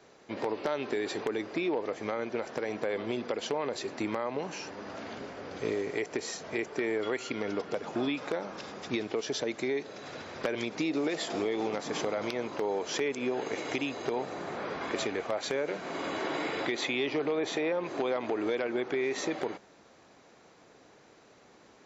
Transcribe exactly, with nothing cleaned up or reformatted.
importante de ese colectivo, aproximadamente unas treinta mil personas estimamos. Eh, este, este régimen los perjudica y entonces hay que permitirles luego un asesoramiento serio, escrito, que se les va a hacer, que si ellos lo desean puedan volver al B P S porque